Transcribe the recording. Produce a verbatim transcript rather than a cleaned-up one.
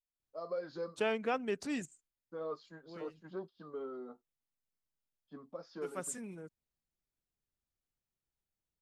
Ah bah j'aime. Tu as une grande maîtrise. C'est un, su- c'est un Oui. sujet qui me, qui me Te passionne. fascine.